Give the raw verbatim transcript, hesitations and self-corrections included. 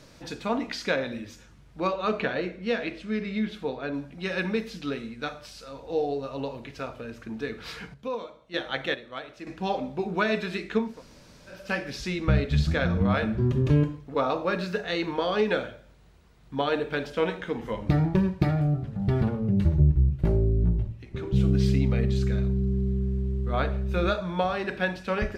Pentatonic scale is, well, okay, yeah, it's really useful, and yeah, admittedly, that's all that a lot of guitar players can do. But yeah, I get it, right? It's important, but where does it come from? Let's take the C major scale, right? Well, where does the A minor, minor pentatonic come from? It comes from the C major scale, right? So that minor pentatonic,